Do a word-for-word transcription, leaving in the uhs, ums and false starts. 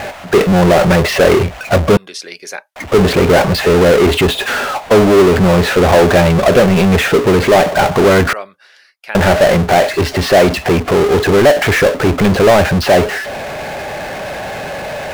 a bit more like maybe say a Bundesliga, Bundesliga atmosphere where it is just a wall of noise for the whole game. I don't think English football is like that, but where a drum can have that impact is to say to people, or to electroshock people into life and say,